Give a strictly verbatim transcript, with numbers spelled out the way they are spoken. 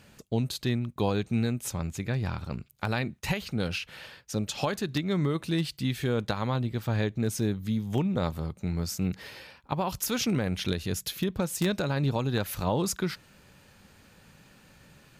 und den goldenen zwanziger Jahren. Allein technisch sind heute Dinge möglich, die für damalige Verhältnisse wie Wunder wirken müssen. Aber auch zwischenmenschlich ist viel passiert. Allein die Rolle der Frau ist gestört.